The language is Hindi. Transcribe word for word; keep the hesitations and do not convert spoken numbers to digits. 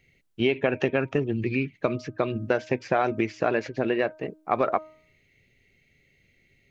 ये करते करते जिंदगी कम से कम दस एक साल बीस साल ऐसे चले जाते हैं। अब अब